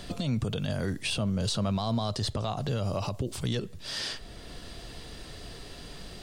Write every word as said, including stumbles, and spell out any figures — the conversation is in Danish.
på den her ø, som, som er meget, meget desperate og har brug for hjælp.